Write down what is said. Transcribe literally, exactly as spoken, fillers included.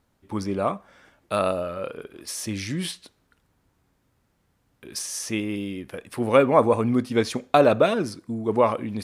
posé là, euh, c'est juste... c'est, il faut vraiment avoir une motivation à la base, ou avoir une